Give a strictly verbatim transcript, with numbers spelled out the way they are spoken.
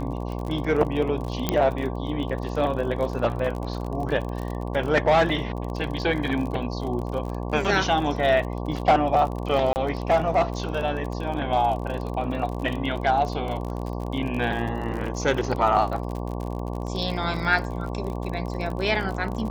microbiologia, biochimica, ci sono delle cose davvero oscure per le quali c'è bisogno di un consulto. Però esatto. Diciamo che il canovaccio, il canovaccio della lezione va preso, almeno nel mio caso, in eh, sede separata. Sì, no, immagino, anche perché penso che a voi erano tanti